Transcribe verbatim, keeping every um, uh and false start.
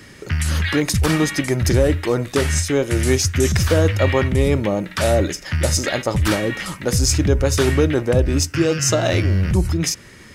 Bringst unlustigen Dreck und denkst, es wäre richtig fett, aber nee, Mann, ehrlich, lass es einfach bleiben. Und das ist hier der bessere Bin, werde ich dir zeigen. Du bringst